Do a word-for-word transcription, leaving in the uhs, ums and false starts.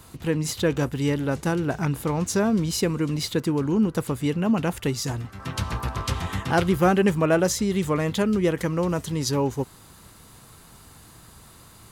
Premier ministre Gabriel Attal any Frantsa misy amin'ireo ministra teo aloha no tafaverina mandrafitra izany. Ary Livandra Nevo Malala sy Rivo Alain-trano no iaraka aminao anatin'izao